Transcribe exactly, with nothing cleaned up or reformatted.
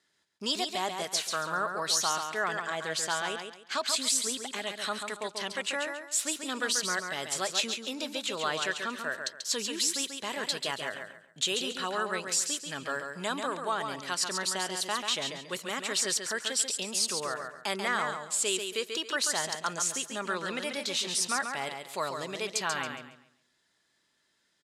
Need a bed that's firmer or softer on either side? Helps you sleep at a comfortable temperature? Sleep Number Smart Beds let you individualize your comfort, so you sleep better together. J D Power ranks Sleep Number number one in customer satisfaction with mattresses purchased in-store. And now, save fifty percent on the Sleep Number Limited Edition Smart Bed for a limited time.